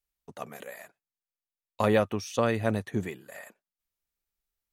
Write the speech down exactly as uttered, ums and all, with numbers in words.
mereen. Ajatus sai hänet hyvilleen.